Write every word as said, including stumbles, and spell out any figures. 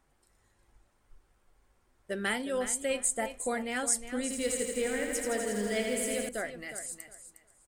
The manual states that Cornell's previous appearance was in Legacy of Darkness.